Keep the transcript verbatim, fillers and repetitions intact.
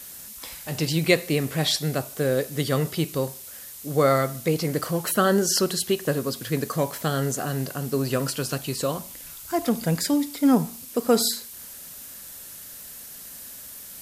And did you get the impression that the, the young people were baiting the Cork fans, so to speak, that it was between the Cork fans and, and those youngsters that you saw? I don't think so, you know, because